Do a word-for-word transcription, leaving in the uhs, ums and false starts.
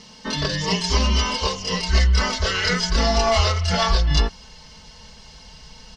Son solo dos gotitas de escarcha.